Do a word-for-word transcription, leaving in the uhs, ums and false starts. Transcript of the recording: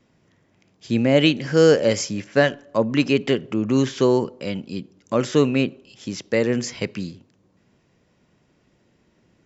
he married her as he felt obligated to do so and it also made his parents happy